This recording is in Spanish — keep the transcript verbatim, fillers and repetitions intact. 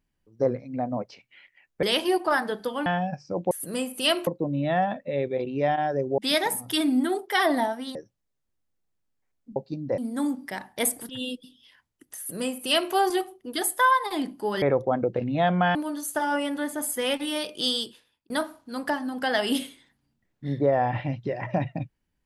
del- en la noche. Colegio cuando todo Más mis tiempos. oportunidad eh, vería The Vieras Walking, que nunca la vi, Walking Dead, nunca. Escogí mis tiempos, yo, yo estaba en el colegio, pero cuando tenía más, todo el mundo estaba viendo esa serie y no, nunca, nunca la vi. ya, ya.